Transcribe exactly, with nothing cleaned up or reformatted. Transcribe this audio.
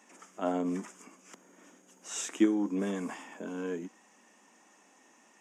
um, skilled men. Uh,